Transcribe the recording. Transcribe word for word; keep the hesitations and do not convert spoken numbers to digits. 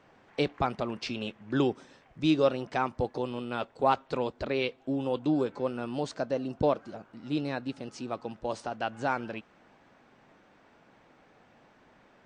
e pantaloncini blu. Vigor in campo con un quattro tre uno due con Moscatelli in porta, linea difensiva composta da Zandri,